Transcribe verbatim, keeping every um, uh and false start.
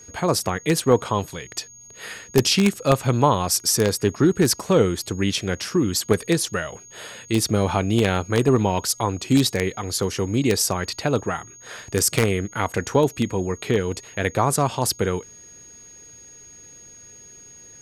Palestine-Israel conflict. The chief of Hamas says the group is close to reaching a truce with Israel. Ismail Haniyeh made the remarks on Tuesday on social media site Telegram. This came after twelve people were killed at a Gaza hospital